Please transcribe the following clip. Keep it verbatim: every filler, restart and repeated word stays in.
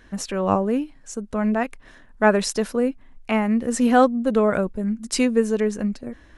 Mister Lawley, said Thorndyke, rather stiffly, and, as he held the door open, the two visitors entered.